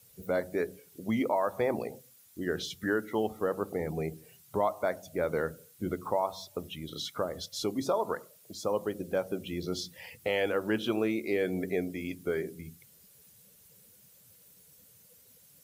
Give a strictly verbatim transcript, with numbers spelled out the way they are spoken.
The fact that we are family. We are spiritual, forever family, brought back together through the cross of Jesus Christ. So we celebrate. We celebrate the death of Jesus. And originally in, in the, the, the